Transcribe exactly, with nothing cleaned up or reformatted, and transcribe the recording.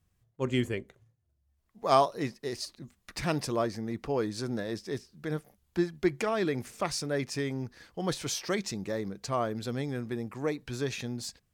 What do you think? Well, it, it's tantalisingly poised, isn't it? It's, it's been a beguiling, fascinating, almost frustrating game at times. I mean, England have been in great positions.